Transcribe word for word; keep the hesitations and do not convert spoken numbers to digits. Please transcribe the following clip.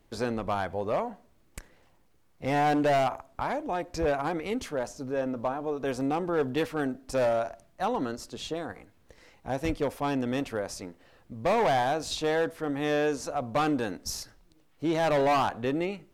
in the Bible, though. And uh, I'd like to, I'm interested in the Bible that there's a number of different uh, elements to sharing. I think you'll find them interesting. Boaz shared from his abundance. He had a lot, didn't he?